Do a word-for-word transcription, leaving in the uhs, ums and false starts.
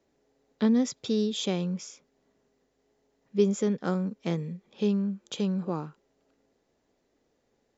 Ernest P Shanks Vincent Ng and Heng Cheng Hwa